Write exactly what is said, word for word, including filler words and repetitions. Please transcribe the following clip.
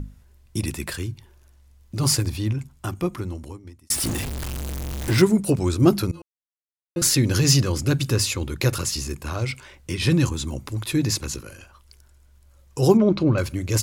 Il est écrit « Dans cette ville, un peuple nombreux m'est destiné ». Je vous propose maintenant c'est une résidence d'habitation de quatre à six étages et généreusement ponctuée d'espaces verts. Remontons l'avenue Gaston